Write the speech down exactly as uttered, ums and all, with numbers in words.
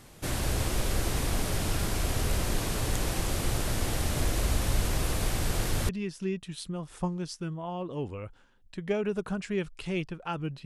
Hideously to smell fungus them all over, to go to the country of Kate of Aberdeen.